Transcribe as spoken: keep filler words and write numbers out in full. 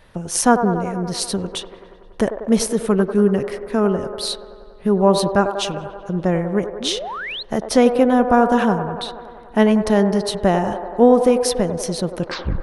but suddenly understood that Mister Fulagunak Kolebs, who was a bachelor and very rich, had taken her by the hand and intended to bear all the expenses of the trip.